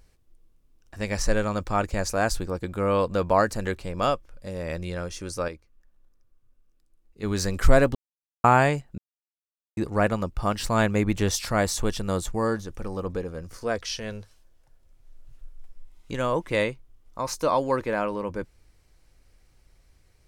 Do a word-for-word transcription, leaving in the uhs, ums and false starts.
I think I said it on the podcast last week, like a girl, the bartender came up and, you know, she was like, it was incredibly high, right on the punchline. Maybe just try switching those words or put a little bit of inflection. You know, okay, I'll still, I'll work it out a little bit.